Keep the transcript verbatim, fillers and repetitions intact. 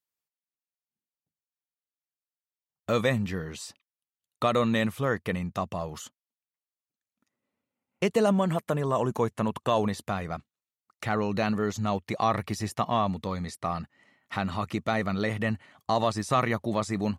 Avengers. Kadonneen Flurkenin tapaus. Etelä-Manhattanilla oli koittanut kaunis päivä. Carol Danvers nautti arkisista aamutoimistaan. Hän haki päivän lehden, avasi sarjakuvasivun,